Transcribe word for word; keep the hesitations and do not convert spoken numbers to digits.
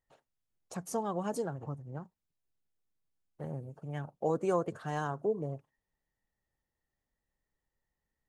작성하고 하진 않거든요. 네, 그냥 어디 어디 가야 하고, 뭐,